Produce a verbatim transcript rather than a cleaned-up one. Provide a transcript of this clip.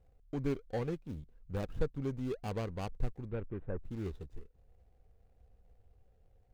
ওদের অনেকেই ব্যবসা তুলে দিয়ে আবার বাপ ঠাকুরদার পেশায় ফিরে এসেছে।